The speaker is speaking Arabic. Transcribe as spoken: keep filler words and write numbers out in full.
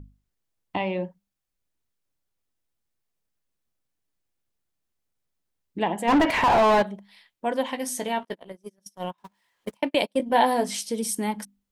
ايوه. لا انت عندك حق، هو ال- برضه الحاجة السريعة بتبقى لذيذة الصراحة. بتحبي اكيد بقى تشتري سناكس